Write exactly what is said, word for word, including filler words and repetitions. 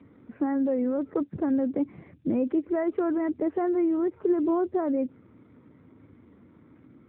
Friend viewers को पसंद होते हैं। मैं एक एक फ्लैश और में आते हैं फ्रेंड व्यूअर्स के लिए बहुत सारे